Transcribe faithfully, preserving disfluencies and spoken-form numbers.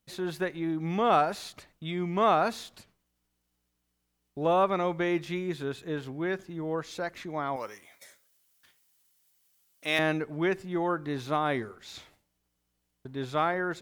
says that you must, you must love and obey Jesus is with your sexuality and with your desires. The desires